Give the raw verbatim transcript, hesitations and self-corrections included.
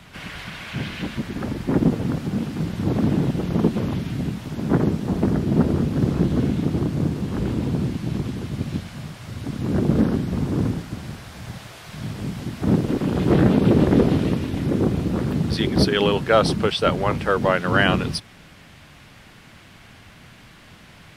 As you can see, a little gust pushed that one turbine around. It's